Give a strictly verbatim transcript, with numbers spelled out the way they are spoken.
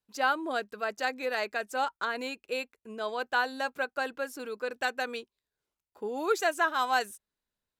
ज्या म्हत्वाच्या गिरायकाचो आनीक एक नवोताल्ल प्रकल्प सुरू करतात आमी. खूश आसां हांव आज.